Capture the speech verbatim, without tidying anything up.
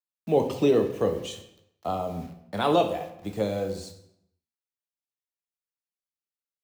more clear approach. Um, and I love that because